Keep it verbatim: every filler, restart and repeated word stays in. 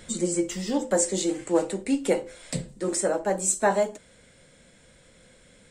Je les ai toujours parce que j'ai une peau atopique, donc ça ne va pas disparaître.